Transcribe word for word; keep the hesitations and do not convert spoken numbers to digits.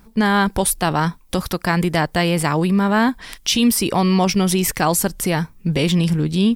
samotná postava tohto kandidáta je zaujímavá, čím si on možno získal srdcia bežných ľudí,